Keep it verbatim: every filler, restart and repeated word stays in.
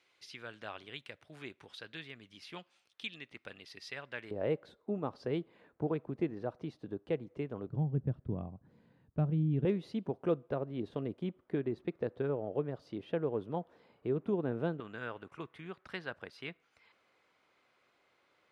Festival d'art lyrique a prouvé pour sa deuxième édition qu'il n'était pas nécessaire d'aller à Aix ou Marseille pour écouter des artistes de qualité dans le grand répertoire. Paris réussi pour Claude Tardy et son équipe que les spectateurs ont remercié chaleureusement et autour d'un vin d'honneur de clôture très apprécié.